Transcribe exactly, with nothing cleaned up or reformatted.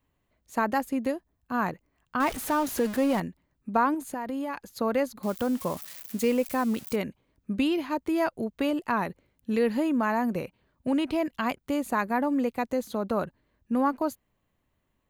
ᱥᱟᱫᱟᱥᱤᱫᱟᱹ ᱟᱨ ᱟᱡ ᱥᱟᱣ ᱥᱟᱹᱜᱟᱹᱭᱟᱱ ᱵᱟᱝ ᱥᱟᱹᱨᱤᱭᱟᱜ ᱥᱚᱨᱮᱥ ᱜᱷᱚᱴᱚᱱ ᱠᱚ, ᱡᱮᱞᱮᱠᱟ ᱢᱤᱫᱴᱟᱝ ᱵᱤᱨ ᱦᱟᱹᱛᱤᱭᱟᱜ ᱩᱯᱮᱞ ᱟᱨ ᱞᱟᱹᱲᱦᱟᱹᱭ ᱢᱟᱲᱟᱝ ᱨᱮ ᱩᱱᱤ ᱴᱷᱮᱱ ᱟᱡᱛᱮ ᱥᱟᱜᱟᱲᱚᱢ ᱞᱮᱠᱟᱛᱮ ᱥᱚᱫᱚᱨ, ᱱᱚᱣᱟ ᱠᱚ